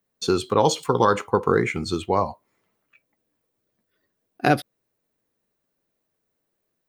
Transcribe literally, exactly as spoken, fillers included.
but also for large corporations as well.